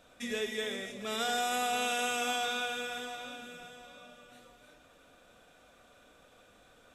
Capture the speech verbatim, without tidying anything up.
من